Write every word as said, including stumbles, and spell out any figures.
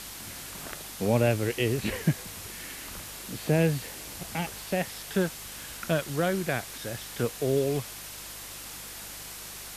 whatever it is. It says access to uh, road access to all